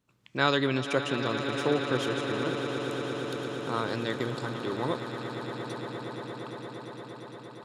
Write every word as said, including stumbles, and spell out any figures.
Now they're given instructions on the control cursor screen, uh, and they're given time to do a warm-up.